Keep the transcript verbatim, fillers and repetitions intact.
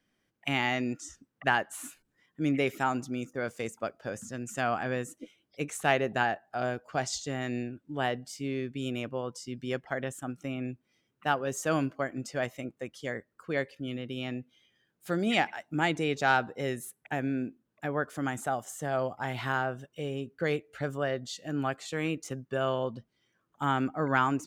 And that's, I mean, they found me through a Facebook post. And so I was excited that a question led to being able to be a part of something that was so important to, I think, the queer, queer community. And for me, my day job is I'm I work for myself. So I have a great privilege and luxury to build um, around